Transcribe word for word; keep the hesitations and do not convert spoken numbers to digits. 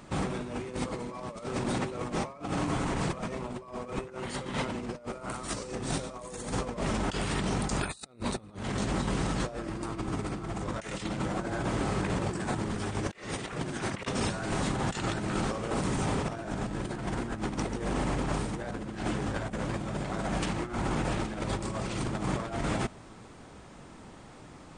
أن النبي صلى الله عليه وسلم قال رحم الله رجلا سمحا إذا باع ويشترى ويتطوع. أحسنت.